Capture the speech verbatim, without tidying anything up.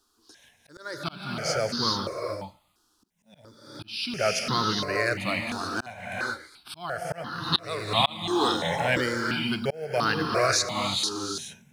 And then I thought to myself, well, the shootout's probably going to be anti-climatic. Far from it. I mean, the goal behind it was